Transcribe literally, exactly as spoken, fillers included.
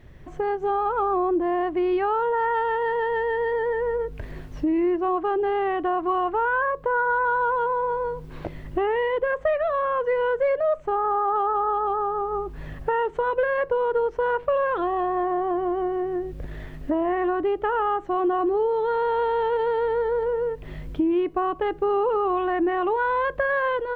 Saison des violettes, Suzanne venait d'avoir vingt ans, et de ses grands yeux innocents, elle semblait tout douce fleurette. Elle dit à son amoureux, qui partait pour les mers lointaines,